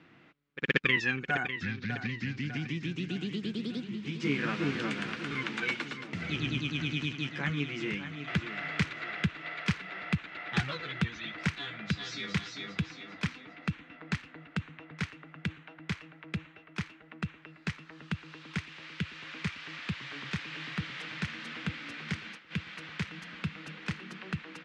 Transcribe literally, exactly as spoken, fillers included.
Presenta D J Rada i Kanye D J. Another music and zero zero zero.